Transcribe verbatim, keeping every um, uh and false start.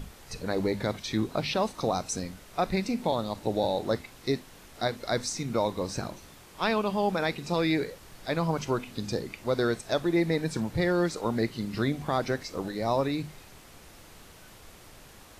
and I wake up to a shelf collapsing, a painting falling off the wall. Like, it, I've, I've seen it all go south. I own a home, and I can tell you, I know how much work it can take. Whether it's everyday maintenance and repairs, or making dream projects a reality,